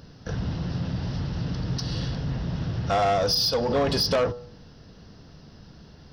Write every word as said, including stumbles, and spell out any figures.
Uh, so we're going to start